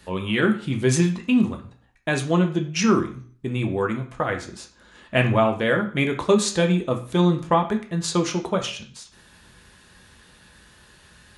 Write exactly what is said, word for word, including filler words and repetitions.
The following year, he visited England as one of the jury in the awarding of prizes, and while there, made a close study of philanthropic and social questions.